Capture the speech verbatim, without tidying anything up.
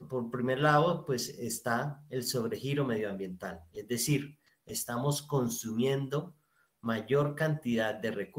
por primer lado, pues está el sobregiro medioambiental, es decir, estamos consumiendo mayor cantidad de recursos